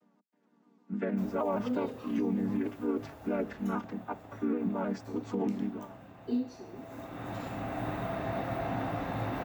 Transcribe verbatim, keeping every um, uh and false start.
Wenn Sauerstoff ionisiert wird, bleibt nach dem Abkühlen meist Ozon über.